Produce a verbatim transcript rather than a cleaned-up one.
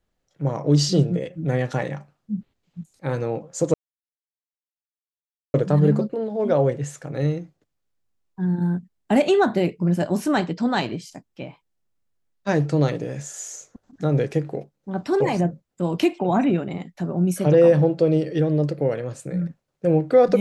まあ、美味しいんで、なんやかんや。うん。あの、外で食べるこなるほどとの方ね。が多いですかね。あー、あれ、今ってごめんなさい、お住まいって都内でしたっけ？はい、都内です。なんで結構、なんか都内だそうですね。と結構あるよね、多分お店カレー、とかも。本当にいろんなところがありますね。うんでも僕は